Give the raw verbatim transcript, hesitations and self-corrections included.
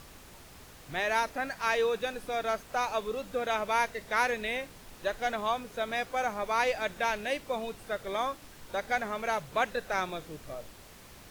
Marathon आयोजनसँ रस्ता अवरुद्ध रहबाक कारणेँ जखन हम समय पर हवाई अड्डा नहि पहुँचि सकलहुँ तखन हमरा बड्ड तामस उठल।